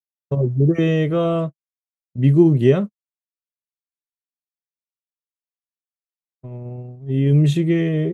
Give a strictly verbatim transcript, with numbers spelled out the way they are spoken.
어 노래가 미국이야? 어 이 음식의